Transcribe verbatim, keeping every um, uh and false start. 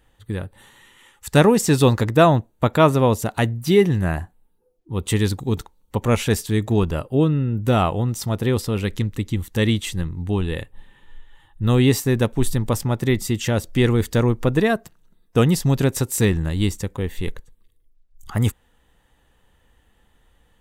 взгляд. Второй сезон, когда он показывался отдельно, вот через год, по прошествии года, он, да, он смотрелся уже каким-то таким вторичным более. Но если, допустим, посмотреть сейчас первый и второй подряд, то они смотрятся цельно, есть такой эффект. Они